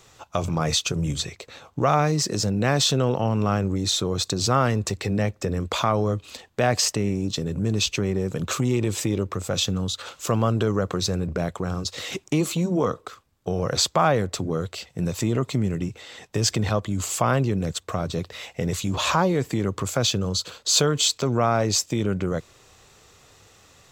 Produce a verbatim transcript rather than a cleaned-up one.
of Maestro Music. Rise is a national online resource designed to connect and empower backstage and administrative and creative theater professionals from underrepresented backgrounds. If you work or aspire to work in the theater community, this can help you find your next project. And if you hire theater professionals, search the Rise Theater Direct.